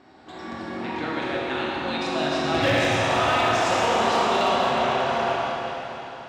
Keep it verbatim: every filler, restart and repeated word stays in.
McDermott had nine points last night.